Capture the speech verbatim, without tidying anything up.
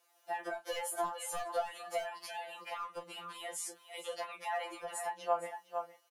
Per testa, essendo all'interno, in campo di Mies, e giocare gare di prestagione.